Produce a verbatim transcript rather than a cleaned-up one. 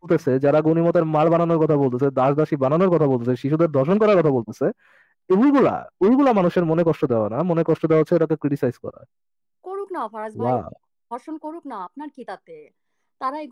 বলতেছে, যারা গনিমতের মাল বানানোর কথা বলতেছে, দাস দাসী বানানোর কথা বলতেছে, শিশুদের দর্শন করার কথা বলতেছে, ওইগুলা ওইগুলা মানুষের মনে কষ্ট দেওয়া না, মনে কষ্ট দেওয়া হচ্ছে এটাকে ক্রিটিসাইজ করা। করুক না ফারাজ ভাই, ওয়াও ধর্ষণ করুক না, আপনার কি তাতে? তারা